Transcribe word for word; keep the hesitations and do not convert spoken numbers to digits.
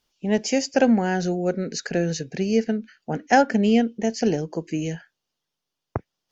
Yn 'e tsjustere moarnsoeren skreaun se brieven oan elkenien dêr't se lilk op wie.